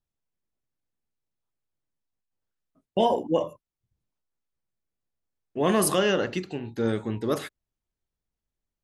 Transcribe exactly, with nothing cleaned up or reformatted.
اه و... وانا صغير اكيد كنت كنت بضحك.